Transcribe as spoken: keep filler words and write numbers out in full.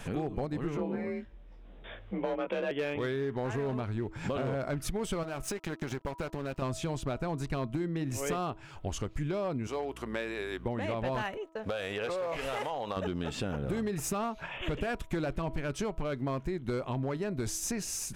Oh, bon début de journée. Bon matin, la gang. Oui, bonjour, Allô. Mario. Bonjour. Euh, un petit mot sur un article que j'ai porté à ton attention ce matin. On dit qu'en deux mille cent, oui. on sera plus là, nous autres, mais bon, ben, il va y avoir... Ben, il reste oh. plus grand monde en deux mille cent. Là. deux mille cent, peut-être que la température pourrait augmenter de, en moyenne de six